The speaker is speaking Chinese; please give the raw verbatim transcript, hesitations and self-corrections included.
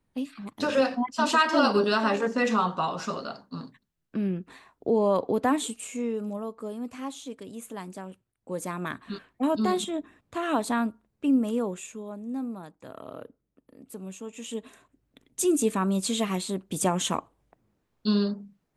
哎，还就是像沙特，我觉得还是非常保守的。嗯嗯，我我当时去摩洛哥，因为它是一个伊斯兰教国家嘛，嗯然后但嗯是它好像并没有说那么的，呃怎么说，就是禁忌方面其实还是比较少。嗯。